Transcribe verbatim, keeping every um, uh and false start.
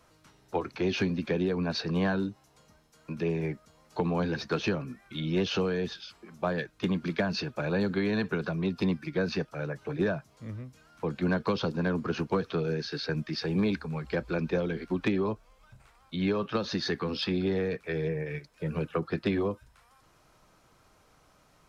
porque eso indicaría una señal de cómo es la situación, y eso es vaya, tiene implicancias para el año que viene, pero también tiene implicancias para la actualidad. Uh-huh. Porque una cosa es tener un presupuesto de sesenta y seis mil como el que ha planteado el Ejecutivo, y otro si se consigue, eh, que es nuestro objetivo,